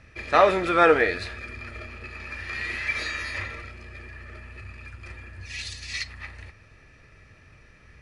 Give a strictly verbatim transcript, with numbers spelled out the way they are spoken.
Thousands of enemies.